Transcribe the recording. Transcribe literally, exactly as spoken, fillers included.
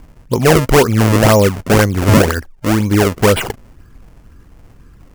But more important than the knowledge Graham desired, loomed the other question.